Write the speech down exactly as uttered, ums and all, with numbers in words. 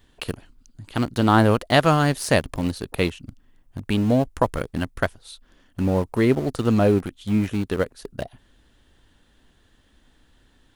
killer. I cannot deny that whatever I have said upon this occasion had been more proper in a preface, and more agreeable to the mode which usually directs it there.